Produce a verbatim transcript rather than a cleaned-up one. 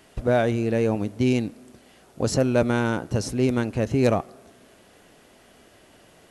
واتباعه إلى يوم الدين وسلم تسليما كثيرا.